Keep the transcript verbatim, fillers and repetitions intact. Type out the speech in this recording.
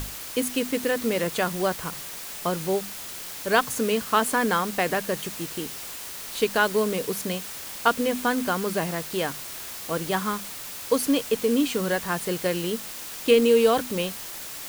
इसकी फितरत में रचा हुआ था और वो रक़्स में ख़ासा नाम पैदा कर चुकी थी। शिकागो में उसने अपने फ़न का मुज़ाहरा किया और यहाँ उसने इतनी शोहरत हासिल कर ली कि न्यूयॉर्क में